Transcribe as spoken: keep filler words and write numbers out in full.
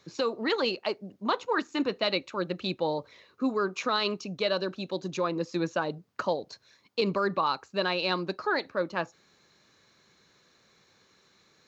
So really, I, much more sympathetic toward the people who were trying to get other people to join the suicide cult in Bird Box than I am the current protesters